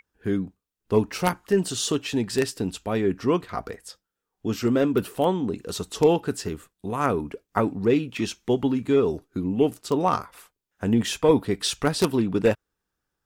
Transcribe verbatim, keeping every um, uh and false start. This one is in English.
who, though trapped into such an existence by her drug habit, was remembered fondly as a talkative, loud, outrageous, bubbly girl who loved to laugh, and who spoke expressively with her